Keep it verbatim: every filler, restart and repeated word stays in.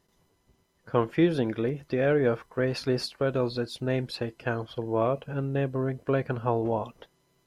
Confusingly, the area of Graiseley straddles its namesake council ward and neighbouring Blakenhall ward.